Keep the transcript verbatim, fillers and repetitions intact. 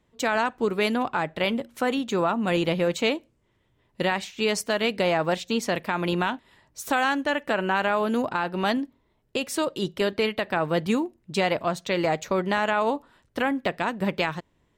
રોગચાળા પૂર્વેનો આ ટ્રેન્ડ ફરી જોવા મળી રહ્યો છે. રાષ્ટ્રીય સ્તરે ગયા વર્ષની સરખામણીમાં સ્થળાંતર કરનારાઓનું આગમન એકસો ઇકોતેર ટકા વધ્યું, જ્યારે ઓસ્ટ્રેલિયા છોડનારાઓ ત્રણ ટકા ઘટ્યા હતા.